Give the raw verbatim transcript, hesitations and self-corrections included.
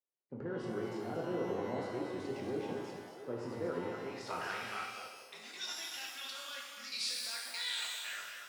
Comparison rates not available in all states or situations. Prices vary based on